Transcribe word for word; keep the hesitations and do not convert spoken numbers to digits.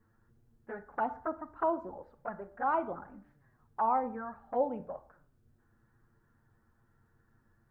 The request for proposals or the guidelines are your holy book.